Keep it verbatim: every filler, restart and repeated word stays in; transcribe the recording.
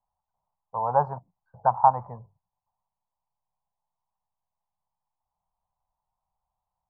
هو لازم تنحني كده.